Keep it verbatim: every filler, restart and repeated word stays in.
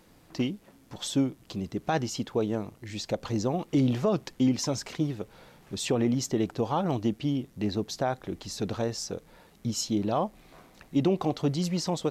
pour ceux qui n'étaient pas des citoyens jusqu'à présent, et ils votent et ils s'inscrivent sur les listes électorales en dépit des obstacles qui se dressent ici et là. Et donc entre mille huit cent